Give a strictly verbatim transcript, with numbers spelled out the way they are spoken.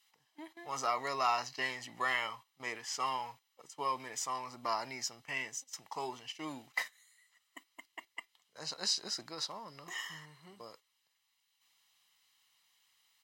Mm-hmm. Once I realized James Brown made a song, a twelve-minute song about I need some pants, some clothes, and shoes. that's, that's, that's a good song, though. Mm-hmm. But